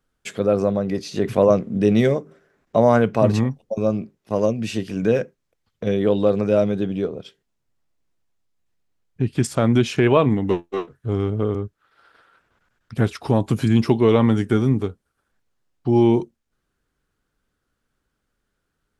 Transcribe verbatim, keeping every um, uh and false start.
şu kadar zaman geçecek falan deniyor. Ama hani Hı parça hı. olmadan falan bir şekilde e, yollarına devam edebiliyorlar. Peki sende şey var mı böyle? E, gerçi kuantum fiziğini çok öğrenmedik dedin de. Bu